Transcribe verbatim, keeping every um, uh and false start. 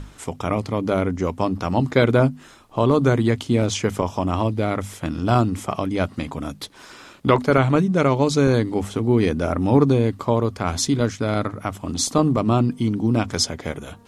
فقرات را در ژاپن تمام کرده حالا در یکی از شفاخانه ها در فنلند فعالیت می کند. دکتر احمدی در آغاز گفتگوی در مورد کار و تحصیلش در افغانستان به من این گونه قصه کرده.